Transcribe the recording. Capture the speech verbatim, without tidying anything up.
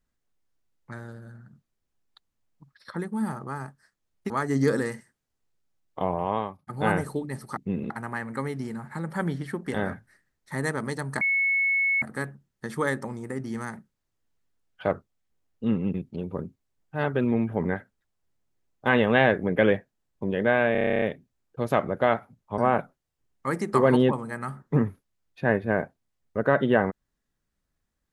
เออเขาเรียกว่าว่าที่ว่าเยอะๆเลยอ๋อเพราะอ่าว่าในคุกเนี่ยสุขอืมอนามัยมันก็ไม่ดีเนาะถ้าถ้ามีทิชชู่เปียกแบบอ่าใช้ได้แบบไม่จำกัดก็จะช่วยตรงนี้ได้ดีมากครับอืมอืมมีผลถ้าเป็นมุมผมนะอ่าอย่างแรกเหมือนกันเลยผมอยากได้โทรศัพท์แล้วก็เพราะว่าเอาไว้ติดต่อครอบทุกวันนี้ ครัวเหมือนกันเนาะ อืมใช่ใช่แล้วก็อีกอย่าง